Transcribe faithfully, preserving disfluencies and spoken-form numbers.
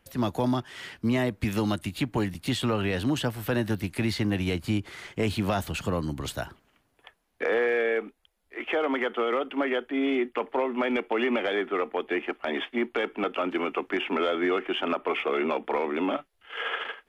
ακόμα μια επιδοματική πολιτική σε λογαριασμούς, αφού φαίνεται ότι η κρίση ενεργειακή έχει βάθος χρόνου μπροστά. Ε, χαίρομαι για το ερώτημα, γιατί το πρόβλημα είναι πολύ μεγαλύτερο από ό,τι έχει εμφανιστεί. Πρέπει να το αντιμετωπίσουμε δηλαδή όχι σε ένα προσωρινό πρόβλημα.